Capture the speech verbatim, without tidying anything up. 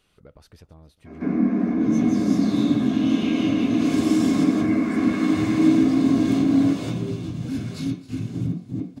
Bah parce que c'est un studio.